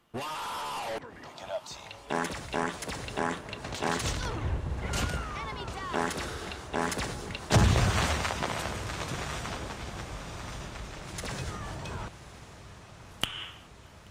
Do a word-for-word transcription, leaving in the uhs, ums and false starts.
Wow! Pick it up, team. Enemy down!